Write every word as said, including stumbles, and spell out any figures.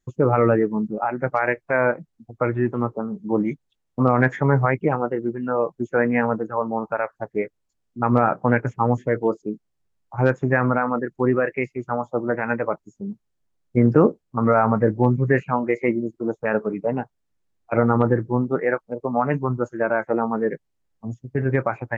বুঝতে ভালো লাগে বন্ধু। আর দেখো আরেকটা ব্যাপার যদি তোমাকে আমি বলি, আমরা অনেক সময় হয় কি আমাদের বিভিন্ন বিষয় নিয়ে আমাদের যখন মন খারাপ থাকে বা আমরা কোনো একটা সমস্যায় পড়ছি, দেখা যাচ্ছে যে আমরা আমাদের পরিবারকে সেই সমস্যাগুলো জানাতে পারতেছি না, কিন্তু আমরা আমাদের বন্ধুদের সঙ্গে সেই জিনিসগুলো শেয়ার করি, তাই না? কারণ আমাদের বন্ধু এরকম এরকম অনেক বন্ধু আছে যারা আসলে আমাদের সুখে দুঃখে পাশে থাকে।